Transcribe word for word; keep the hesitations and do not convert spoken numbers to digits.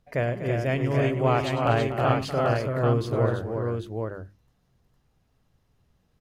is annually watched by Comstar Rosewater.